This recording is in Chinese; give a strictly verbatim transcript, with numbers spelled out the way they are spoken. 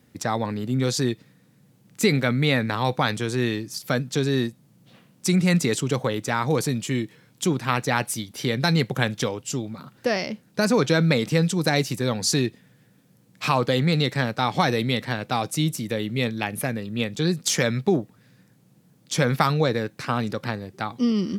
交往，你一定就是见个面，然后不然就是分，就是今天结束就回家，或者是你去住他家几天，但你也不可能久住嘛。对。但是我觉得每天住在一起这种是好的一面你也看得到，坏的一面也看得到，积极的一面，懒散的一面，就是全部全方位的他你都看得到。嗯，